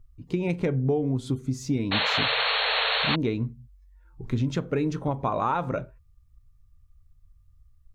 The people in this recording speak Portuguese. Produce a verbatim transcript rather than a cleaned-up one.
E quem é que é bom o suficiente? Ninguém. O que a gente aprende com a palavra